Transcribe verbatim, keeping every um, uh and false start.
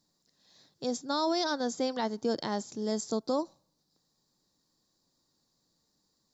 is Norway on the same latitude as Lesotho?